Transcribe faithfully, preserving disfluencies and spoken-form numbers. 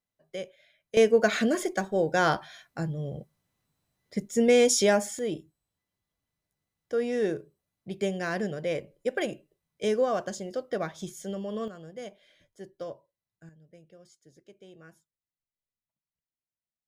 で、英語が話せた方が、あの、説明しやすいという利点があるので、やっぱり英語は私にとっては必須のものなので、ずっとあの勉強し続けています。